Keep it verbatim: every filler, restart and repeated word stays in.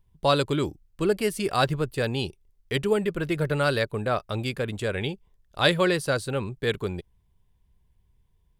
పాలకులు పులకేశి ఆధిపత్యాన్ని ఎటువంటి ప్రతిఘటన లేకుండా అంగీకరించారని ఐహోళే శాసనం పేర్కొంది.